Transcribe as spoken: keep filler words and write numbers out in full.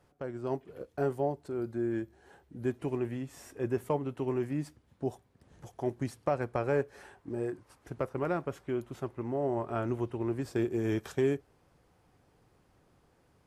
Par exemple, invente des, des tournevis et des formes de tournevis pour, pour qu'on ne puisse pas réparer. Mais ce n'est pas très malin parce que tout simplement, un nouveau tournevis est, est créé.